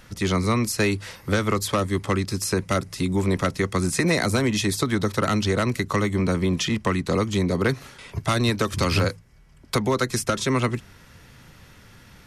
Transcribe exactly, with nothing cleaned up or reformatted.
partii rządzącej we Wrocławiu, politycy partii, głównej partii opozycyjnej, a z nami dzisiaj w studiu dr Andrzej Ranke, Collegium Da Vinci, politolog. Dzień dobry. Panie doktorze, to było takie starcie, można powiedzieć,